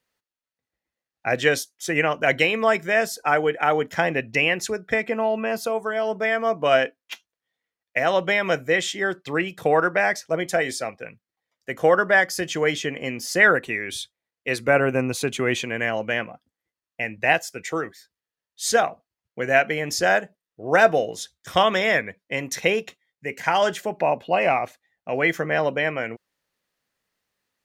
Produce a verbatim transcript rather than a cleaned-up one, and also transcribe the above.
I just, so, you know, a game like this, I would, I would kind of dance with picking Ole Miss over Alabama, but Alabama this year, three quarterbacks. Let me tell you something. The quarterback situation in Syracuse is better than the situation in Alabama. And that's the truth. So with that being said, Rebels come in and take the college football playoff away from Alabama. And